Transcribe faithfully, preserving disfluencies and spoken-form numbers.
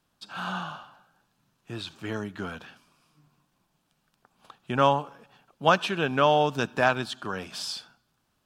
is very good. You know, I want you to know that that is grace.